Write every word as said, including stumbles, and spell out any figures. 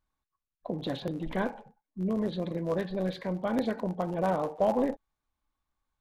Com ja s'ha indicat, només el remoreig de les campanes acompanyarà al poble